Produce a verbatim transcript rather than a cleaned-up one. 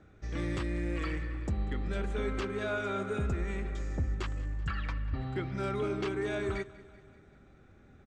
Kimler söyler ya adını, kimler öldür ya